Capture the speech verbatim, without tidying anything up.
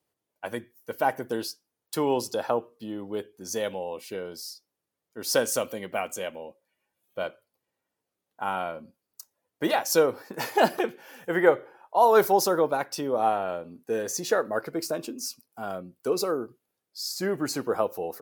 I think the fact that there's tools to help you with the XAML shows or says something about XAML. But, um, but yeah, so if we go all the way full circle back to um, the C Sharp markup extensions, um, those are super, super helpful